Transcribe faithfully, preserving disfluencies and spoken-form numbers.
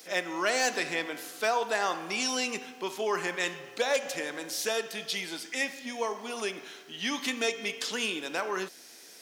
and ran to him and fell down, kneeling before him, and begged him and said to Jesus, "If you are willing, you can make me clean." And that were his